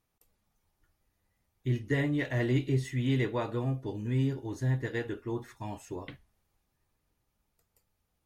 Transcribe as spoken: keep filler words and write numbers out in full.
Il daigne aller essuyer les wagons pour nuire aux intérêts de Claude François.